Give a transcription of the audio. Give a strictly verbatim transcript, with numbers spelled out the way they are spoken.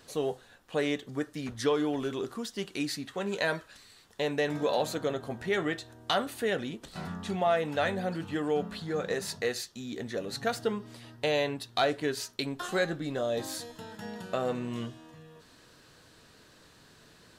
So play it with the Joyo Little Acoustic A C twenty amp, and then we're also going to compare it unfairly to my nine hundred euro P R S S E Angelus Custom and Eike's incredibly nice um,